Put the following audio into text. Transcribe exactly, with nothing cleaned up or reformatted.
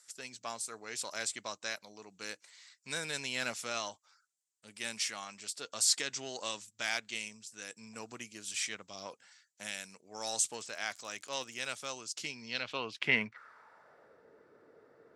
things bounce their way. So I'll ask you about that in a little bit. And then in the N F L, again, Sean, just a, a schedule of bad games that nobody gives a shit about. And we're all supposed to act like, oh, the N F L is king. The N F L is king.